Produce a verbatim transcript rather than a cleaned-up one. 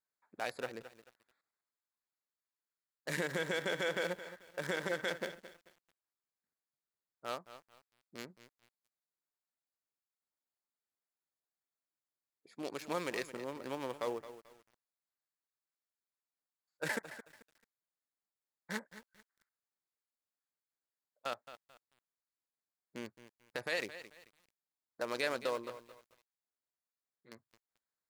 أنت عايز تروح ليه؟ آه، إمم. مش م مش مهم الاسم، المهم المهم مفعول. آه. إمم، سفاري. طب ما جامد ده والله. إمم.